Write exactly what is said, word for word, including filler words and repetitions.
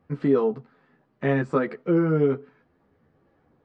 field, and it's like, uh,